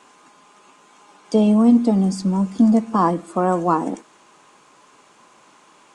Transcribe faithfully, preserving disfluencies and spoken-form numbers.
They went on smoking the pipe for a while.